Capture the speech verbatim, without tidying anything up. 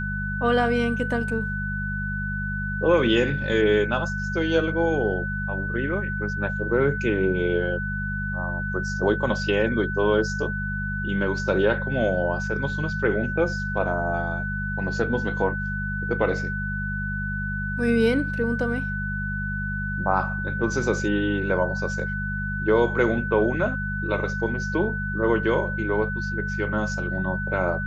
Hola, bien, ¿qué tal tú? Todo bien, eh, nada más que estoy algo aburrido y pues me acordé de que ah, pues te voy conociendo y todo esto y me gustaría como hacernos unas preguntas para conocernos mejor. ¿Qué te parece? Muy bien, pregúntame. Va, entonces así le vamos a hacer. Yo pregunto una, la respondes tú, luego yo y luego tú seleccionas alguna otra